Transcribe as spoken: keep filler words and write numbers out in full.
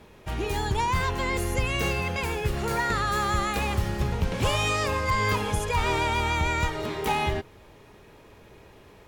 You'll never see me cry. Here I stand.